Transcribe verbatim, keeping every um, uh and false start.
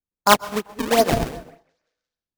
Appliquera